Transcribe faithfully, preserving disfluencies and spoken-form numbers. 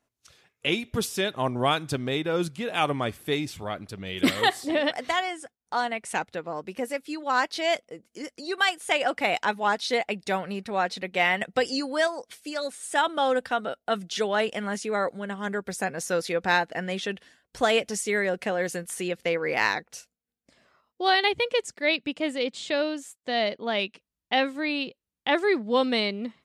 eight percent on Rotten Tomatoes. Get out of my face, Rotten Tomatoes. That is unacceptable, because if you watch it, you might say, okay, I've watched it, I don't need to watch it again, but you will feel some modicum of joy unless you are one hundred percent a sociopath, and they should play it to serial killers and see if they react. Well, and I think it's great because it shows that, like, every every woman